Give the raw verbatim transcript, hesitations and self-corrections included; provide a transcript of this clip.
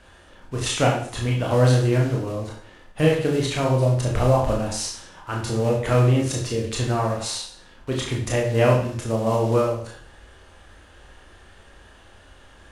With strength to meet the horrors of the underworld, Hercules travelled on to Peloponnes and to the Laconian city of Taurus, which contained the opening to the lower world.